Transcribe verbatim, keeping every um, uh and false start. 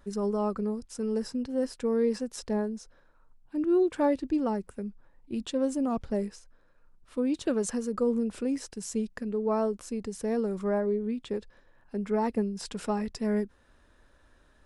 These old Argonauts and listen to their story as it stands, and we will try to be like them, each of us in our place, for each of us has a golden fleece to seek and a wild sea to sail over ere we reach it, and dragons to fight ere it